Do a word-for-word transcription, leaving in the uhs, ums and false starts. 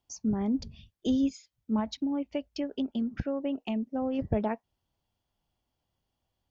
Management is much more effective in improving employee productivity